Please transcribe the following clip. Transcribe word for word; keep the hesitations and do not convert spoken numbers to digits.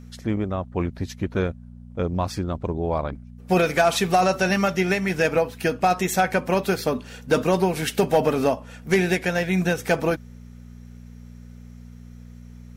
шливи на политичките маси на проговарање. Поред Гаши, владата нема дилеми за Европскиот пат и сака процесот да продолжи што побрзо. Вели дека на еден денска број